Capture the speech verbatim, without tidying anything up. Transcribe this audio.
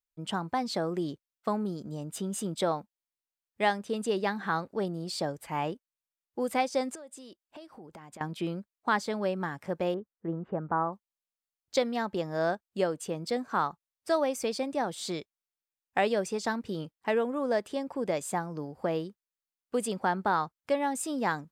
文创伴手礼，风靡年轻信众。让天界央行为你守财。五财神坐骑黑虎大将军化身为马克杯、零钱包，正庙匾额有钱真好，作为随身吊饰。而有些商品还融入了天库的香炉灰，不仅环保，更让信仰